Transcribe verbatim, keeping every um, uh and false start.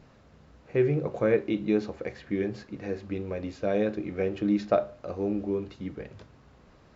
having acquired eight years of experience it has been my desire to eventually start a homegrown tea brand